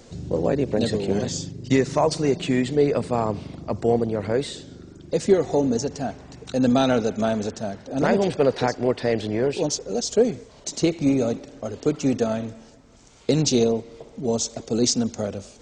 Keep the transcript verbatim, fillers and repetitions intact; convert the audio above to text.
Well, why do you bring security? You falsely accuse me of um, a bomb in your house. If your home is attacked in the manner that mine was attacked... And my home's been attacked more times than yours. Well, that's true. To take you out or to put you down in jail was a policing imperative.